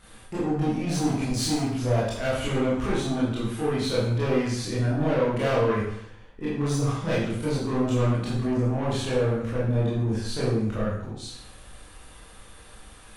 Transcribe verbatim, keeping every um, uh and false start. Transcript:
It will be easily conceived that, after an imprisonment of forty-seven days in a narrow gallery, it was the height of physical enjoyment to breathe a moist air impregnated with saline particles.